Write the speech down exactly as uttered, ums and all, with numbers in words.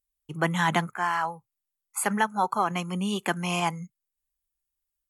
ปัญหาดังกล่าวสำหรับหัวข้อในมื้อนี้ก็แม่น